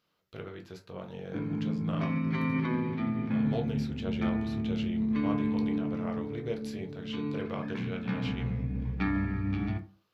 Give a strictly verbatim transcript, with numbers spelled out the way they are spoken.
Prvé vycestovanie je účasť na modnej súťaži alebo súťaži mladých modných návrhárov v Liberci, takže treba držať našim